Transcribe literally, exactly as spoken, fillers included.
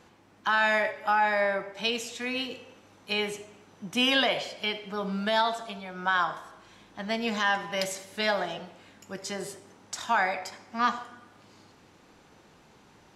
Our, our pastry is delish. It will melt in your mouth. And then you have this filling, which is tart. Ah.